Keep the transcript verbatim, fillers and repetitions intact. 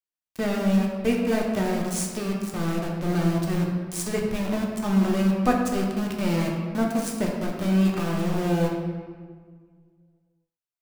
Journey, they fled down the steep side of the mountain, slipping and tumbling, but taking care not to step on any iron wall.